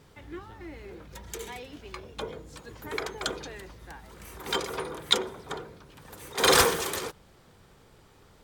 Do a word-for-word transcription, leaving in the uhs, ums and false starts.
No, maybe it's the tractor's birthday.